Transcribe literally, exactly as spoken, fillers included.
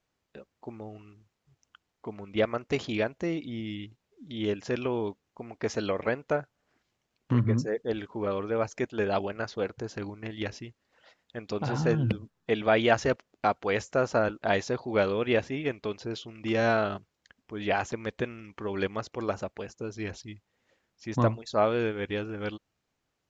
como un, como un diamante gigante y, y él se lo, como que se lo renta, porque Ujú. se- el jugador de básquet le da buena suerte según él y así. Entonces Ah, él, él va y hace ap- apuestas a, a ese jugador y así, entonces un día pues ya se meten en problemas por las apuestas y así. Sí está wow. muy suave, deberías de verlo.